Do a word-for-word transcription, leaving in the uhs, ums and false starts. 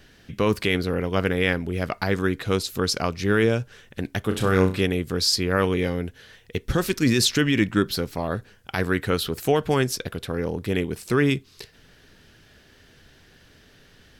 Both games are at eleven a.m. We have Ivory Coast versus Algeria and Equatorial mm-hmm. Guinea versus Sierra Leone. A perfectly distributed group so far. Ivory Coast with four points, Equatorial Guinea with three.